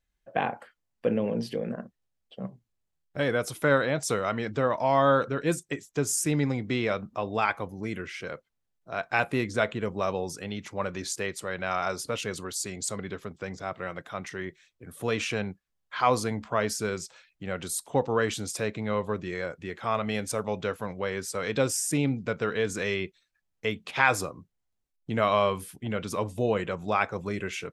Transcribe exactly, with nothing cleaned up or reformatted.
back, but no one's doing that. So. Hey, that's a fair answer. I mean, there are, there is, it does seemingly be a, a lack of leadership uh, at the executive levels in each one of these states right now, as, especially as we're seeing so many different things happening around the country, inflation, housing prices, you know, just corporations taking over the uh, the economy in several different ways. So it does seem that there is a a chasm, you know, of, you know, just a void of lack of leadership